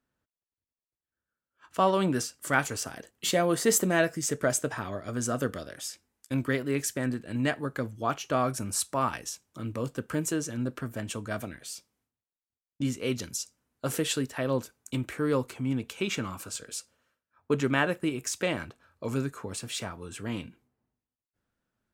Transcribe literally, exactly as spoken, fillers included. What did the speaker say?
Following this fratricide, Xiao systematically suppressed the power of his other brothers, and greatly expanded a network of watchdogs and spies on both the princes and the provincial governors. These agents, officially titled Imperial Communication Officers, would dramatically expand over the course of Xiaowu's reign.